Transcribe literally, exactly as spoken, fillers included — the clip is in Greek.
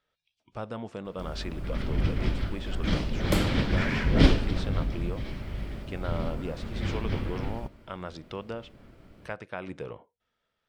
Πάντα μου φαίνονταν ασύλληπτο αυτό, δηλαδή εκεί που είσαι στο σπίτι σου, να βρεθείς σε ένα πλοίο και να διασχίσεις όλο τον κόσμο αναζητώντας κάτι καλύτερο.